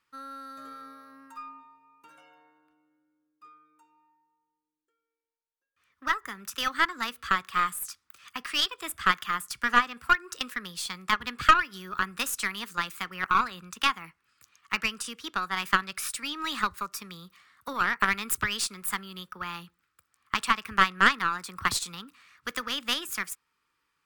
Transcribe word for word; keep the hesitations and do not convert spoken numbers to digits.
Welcome to the Ohana Life Podcast. I created this podcast to provide important information that would empower you on this journey of life that we are all in together. I bring to you people that I found extremely helpful to me or are an inspiration in some unique way. I try to combine my knowledge and questioning with the way they serve